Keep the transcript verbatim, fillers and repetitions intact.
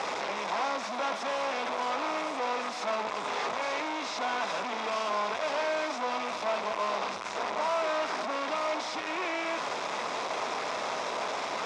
حضرت گل سوا ای شهریار زلفقار